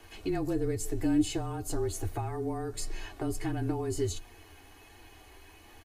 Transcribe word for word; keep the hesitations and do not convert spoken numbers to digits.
You know, whether it's the gunshots or it's the fireworks, those kind of noises.